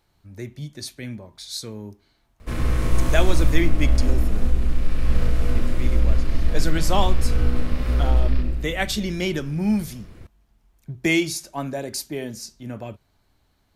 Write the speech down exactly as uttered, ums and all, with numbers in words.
They beat the Springboks, so that was a very big deal for them. It really was. As a result, um, they actually made a movie based on that experience, you know, about